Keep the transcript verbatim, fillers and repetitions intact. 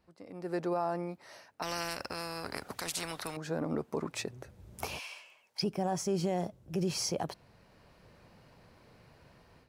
Individuální, ale uh, každému to můžu jenom doporučit. Říkala si, že když si